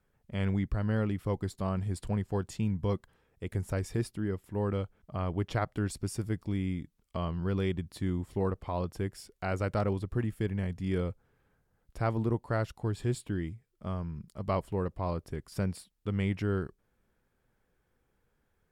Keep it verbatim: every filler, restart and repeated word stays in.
and we primarily focused on his twenty fourteen book, A Concise History of Florida, uh, with chapters specifically um, related to Florida politics, as I thought it was a pretty fitting idea to have a little crash course history um, about Florida politics, since the major